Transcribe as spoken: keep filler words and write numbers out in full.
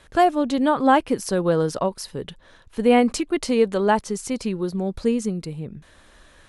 Clervaux did not like it so well as Oxford, for the antiquity of the latter city was more pleasing to him.